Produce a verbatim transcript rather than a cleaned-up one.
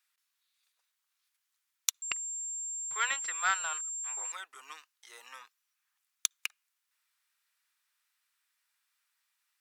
Kuro ne ntemanan mbɔho aduonum yɛ enum.